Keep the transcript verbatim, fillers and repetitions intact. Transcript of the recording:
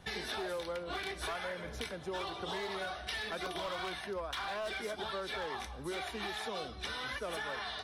Still, brother. My name is Chicken George, the comedian. I just want to wish you a happy, happy birthday. And we'll see you soon. Celebrate.